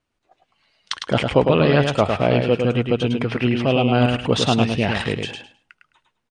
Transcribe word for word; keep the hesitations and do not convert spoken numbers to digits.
Gall pobl eu atgoffa eu fod wedi bod yn gyfrifol am yr gwasanaeth iechyd.